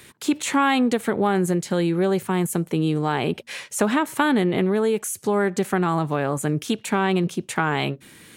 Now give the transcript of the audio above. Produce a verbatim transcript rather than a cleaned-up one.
keep trying different ones until you really find something you like. So have fun and, and really explore different olive oils and keep trying and keep trying.